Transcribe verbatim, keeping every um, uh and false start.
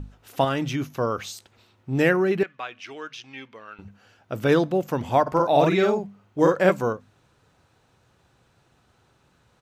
Find You First, narrated by George Newbern, available from Harper Audio, wherever